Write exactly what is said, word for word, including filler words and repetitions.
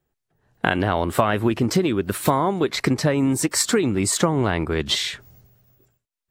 And now on five we continue with the farm, which contains extremely strong language.